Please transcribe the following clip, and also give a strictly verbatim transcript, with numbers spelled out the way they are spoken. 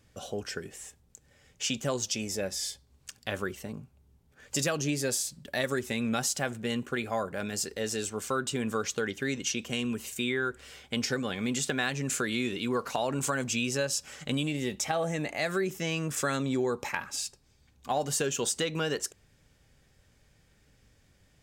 the whole truth. She tells Jesus everything. To tell Jesus everything must have been pretty hard, um, as, as is referred to in verse thirty-three, that she came with fear and trembling. I mean, just imagine for you that you were called in front of Jesus and you needed to tell him everything from your past. All the social stigma that's